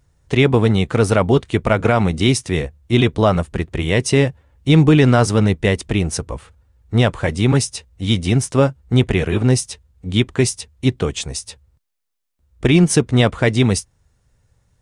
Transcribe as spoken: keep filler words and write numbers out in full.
требований к разработке программы действия или планов предприятия, им были названы пять принципов: необходимость, единство, непрерывность, гибкость и точность. Принцип необходимости